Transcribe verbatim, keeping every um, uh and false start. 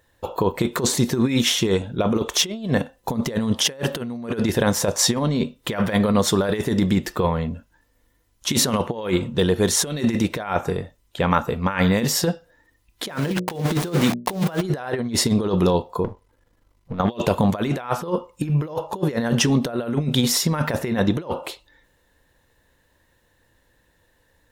che costituisce la blockchain contiene un certo numero di transazioni che avvengono sulla rete di Bitcoin. Ci sono poi delle persone dedicate, chiamate miners, che hanno il compito di convalidare ogni singolo blocco. Una volta convalidato, il blocco viene aggiunto alla lunghissima catena di blocchi.